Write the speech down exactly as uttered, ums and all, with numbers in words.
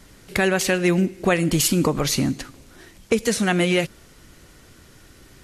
fiscal va a ser de un cuarenta y cinco por ciento. Esta es una medida